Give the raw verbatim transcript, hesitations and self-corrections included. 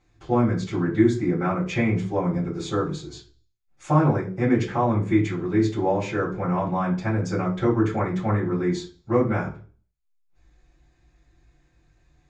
deployments to reduce the amount of change flowing into the services. Finally, image column feature released to all SharePoint Online tenants in October twenty twenty release roadmap.